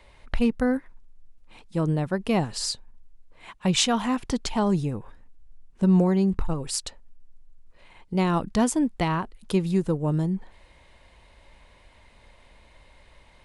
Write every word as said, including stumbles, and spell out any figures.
Paper? You'll never guess. I shall have to tell you. The Morning Post. Now, doesn't that give you the woman?